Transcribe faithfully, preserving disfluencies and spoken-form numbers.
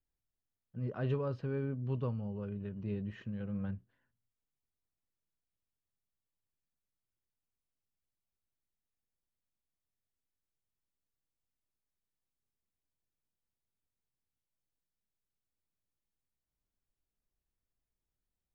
Hani acaba sebebi bu da mı olabilir diye düşünüyorum ben.